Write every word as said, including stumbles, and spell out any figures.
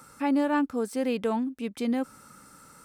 खायनो रांखौ जेरै दं बिब्दिनो